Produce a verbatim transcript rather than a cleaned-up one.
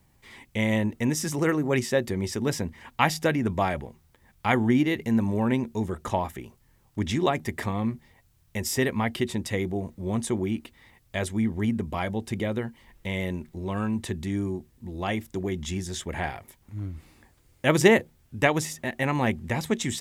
And and this is literally what he said to him. He said, listen, I study the Bible. I read it in the morning over coffee. Would you like to come and sit at my kitchen table once a week as we read the Bible together and learn to do life the way Jesus would have? Mm. That was it. That was, and I'm like, that's what you